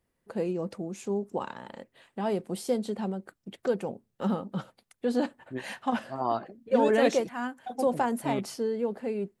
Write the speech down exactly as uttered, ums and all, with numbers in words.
可以有图书馆，然后也不限制他们各种，嗯，就是好、啊、有人给他做饭菜吃，又可以